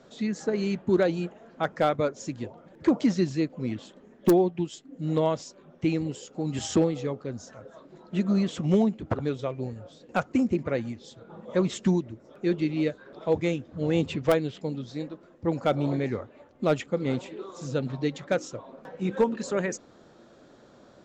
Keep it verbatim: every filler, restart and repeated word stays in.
justiça e por aí acaba seguindo. O que eu quis dizer com isso? Todos nós temos condições de alcançar. Digo isso muito para meus alunos. Atentem para isso. É o estudo. Eu diria, alguém, um ente, vai nos conduzindo para um caminho melhor. Logicamente, precisamos de dedicação. E como que o senhor